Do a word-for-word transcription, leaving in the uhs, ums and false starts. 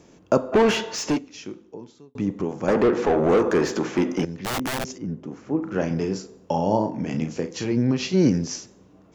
A push stick should also be provided for workers to feed ingredients into food grinders or manufacturing machines.